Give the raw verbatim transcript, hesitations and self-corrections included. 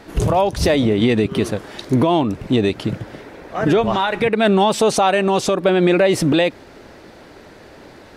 frock चाहिए, ये देखिए सर, गाउन, ये देखिए जो मार्केट में नौ सौ साढ़े नौ सौ रुपये में मिल रहा है, इस ब्लैक